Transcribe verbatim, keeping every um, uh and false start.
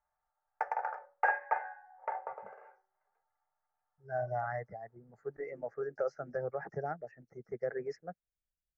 لا لا، عادي عادي. المفروض المفروض انت اصلا ده تروح تلعب عشان ت- تجري جسمك.